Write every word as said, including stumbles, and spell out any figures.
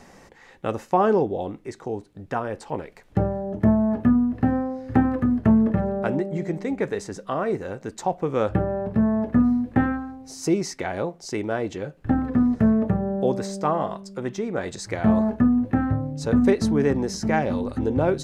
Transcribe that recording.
Now the final one is called diatonic. And you can think of this as either the top of a C scale, C major, or the start of a G major scale. So it fits within the scale, and the notes